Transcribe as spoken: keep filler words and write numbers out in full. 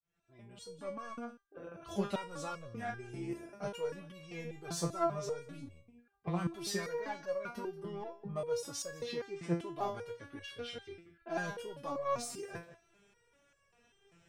نووسم بەما خۆتان دەزانم یعنی ئەتوانی بیگەێنی بە سەدان هەزار بینی بەڵام پرسیارەکە گەڕێتەوە بۆ مەبەستە سەرەکیەکەی کە تۆ بابەتەکە پێشکەشەکەی ئایا تۆ بەڕاستی